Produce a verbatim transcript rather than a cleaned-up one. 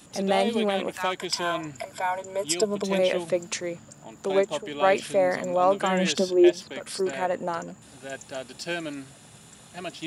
And then he went without the town and found in midst of the way a fig tree, the which was right fair and well garnished of leaves, but fruit had it none. That uh, determine how much